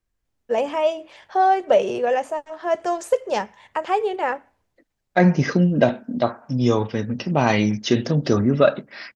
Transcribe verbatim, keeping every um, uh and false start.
lại hay hơi bị gọi là sao, hơi toxic nhỉ, anh thấy như thế nào? Anh thì không đọc đọc nhiều về mấy cái bài truyền thông kiểu như vậy,